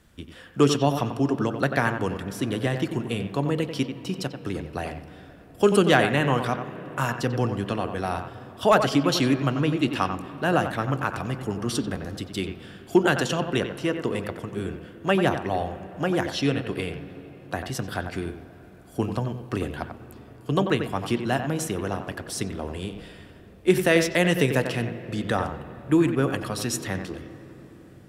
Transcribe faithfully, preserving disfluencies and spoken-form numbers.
โดยเฉพาะคำพูดลบๆและการบ่นถึงสิ่งแย่ๆที่คุณเองก็ไม่ได้คิดที่จะเปลี่ยนแปลงคนส่วนใหญ่แน่นอนครับอาจจะบ่นอยู่ตลอดเวลาเขาอาจจะคิดว่าชีวิตมันไม่ยุติธรรมและหลายครั้งมันอาจทำให้คุณรู้สึกแบบนั้นจริงๆคุณอาจจะชอบเปรียบเทียบตัวเองกับคนอื่นไม่อยากลองไม่อยากเชื่อในตัวเองแต่ที่สำคัญคือคุณต้องเปลี่ยนครับคุณต้องเปลี่ยนความคิดและไม่เสียเวลาไปกับสิ่งเหล่านี้ If there is anything that can be done do it well and consistently